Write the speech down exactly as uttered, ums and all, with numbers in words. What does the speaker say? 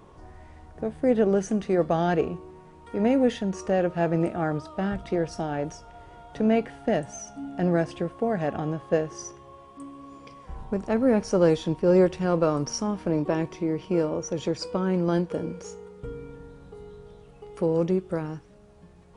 Feel free to listen to your body. You may wish, instead of having the arms back to your sides, to make fists and rest your forehead on the fists. With every exhalation, feel your tailbone softening back to your heels as your spine lengthens. Full deep breath.